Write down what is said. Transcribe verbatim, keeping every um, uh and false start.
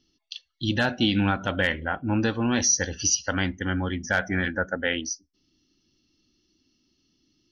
I dati in una tabella non devono essere fisicamente memorizzati nel database.